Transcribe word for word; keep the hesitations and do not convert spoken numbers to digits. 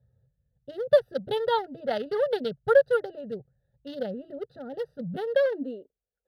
ఇంత శుభ్రంగా ఉండే రైలు నేనెప్పుడూ చూడలేదు! ఈ రైలు చాలా శుభ్రంగా ఉంది!